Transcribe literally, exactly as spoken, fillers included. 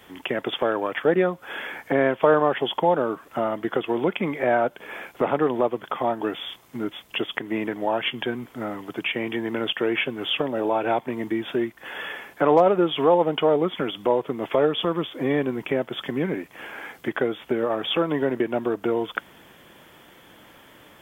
Campus Fire Watch Radio, and Fire Marshal's Corner, uh, because we're looking at the one hundred eleventh Congress that's just convened in Washington uh, with the change in the administration. There's certainly a lot happening in D C, and a lot of this is relevant to our listeners, both in the fire service and in the campus community, because there are certainly going to be a number of bills